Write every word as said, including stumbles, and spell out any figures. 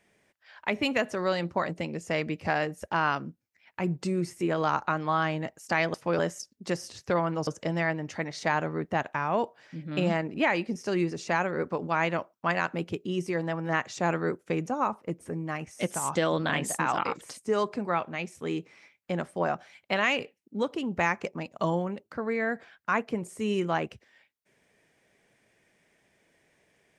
I think that's a really important thing to say because um, I do see a lot online stylist, foilists just throwing those in there and then trying to shadow root that out. Mm-hmm. And yeah, you can still use a shadow root, but why don't why not make it easier? And then when that shadow root fades off, it's a nice, it's soft still nice and out. Soft. It still can grow out nicely in a foil. And I, looking back at my own career, I can see like